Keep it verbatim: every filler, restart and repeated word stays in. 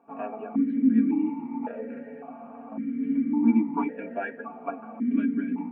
and you know, it's really, uh, really bright and vibrant, like blood red.